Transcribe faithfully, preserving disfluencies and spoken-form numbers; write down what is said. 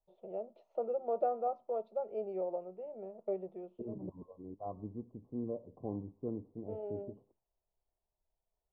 Yani sanırım modern dans bu açıdan en iyi olanı değil mi? Öyle diyorsun. Ya vücut için ve kondisyon için, estetik Hmm.